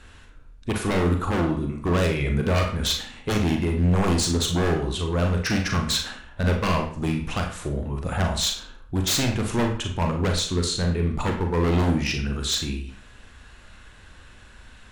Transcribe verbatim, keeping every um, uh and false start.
It flowed cold and grey in the darkness, eddied in noiseless walls around the tree trunks and above the platform of the house, which seemed to float upon a restless and impalpable illusion of a sea.